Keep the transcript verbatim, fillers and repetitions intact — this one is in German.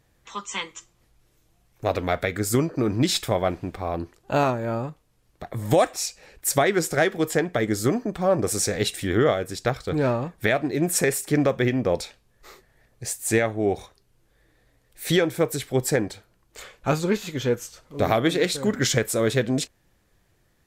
Prozent. Warte mal, bei gesunden und nicht verwandten Paaren. Ah, ja. What? Zwei bis drei Prozent bei gesunden Paaren? Das ist ja echt viel höher, als ich dachte. Ja. Werden Inzestkinder behindert? Ist sehr hoch. vierundvierzig Prozent. Hast du richtig geschätzt? Da habe ich echt gut geschätzt, aber ich hätte nicht...